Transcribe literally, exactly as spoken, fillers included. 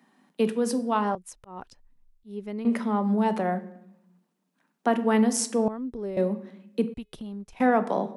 It was a wild spot, even in calm weather. But when a storm blew, it became terrible.